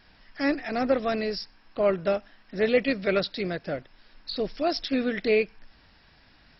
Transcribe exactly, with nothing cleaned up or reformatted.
and another one is called the relative velocity method. So first we will take